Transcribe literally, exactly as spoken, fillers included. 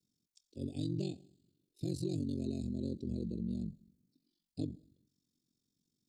تو اب آئندہ فیصلہ ہونے والا ہے ہمارے اور تمہارے درمیان۔ اب